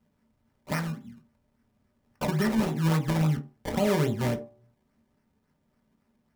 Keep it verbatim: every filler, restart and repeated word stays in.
And I think that you are being told that